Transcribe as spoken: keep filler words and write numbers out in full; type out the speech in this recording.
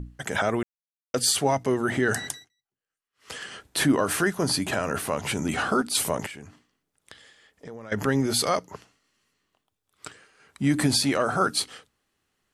Okay, how do we, let's swap over here to our frequency counter function, the Hertz function. And when I bring this up, you can see our Hertz.